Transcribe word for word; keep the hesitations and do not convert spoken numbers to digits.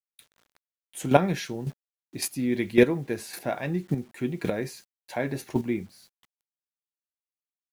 Zu lange schon ist die Regierung des Vereinigten Königreichs Teil des Problems.